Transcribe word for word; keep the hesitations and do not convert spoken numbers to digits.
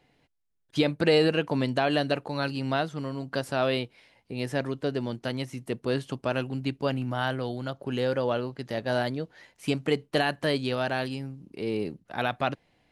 Siempre es recomendable andar con alguien más, uno nunca sabe en esas rutas de montaña si te puedes topar algún tipo de animal o una culebra o algo que te haga daño. Siempre trata de llevar a alguien eh, a la par.